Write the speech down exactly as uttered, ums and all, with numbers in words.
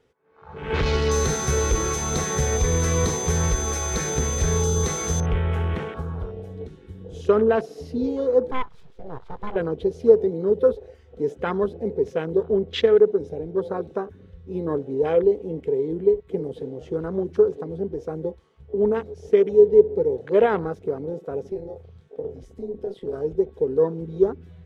Son las siete de la noche, siete minutos, y estamos empezando un chévere pensar en voz alta, inolvidable, increíble, que nos emociona mucho. Estamos empezando una serie de programas que vamos a estar haciendo por distintas ciudades de Colombia,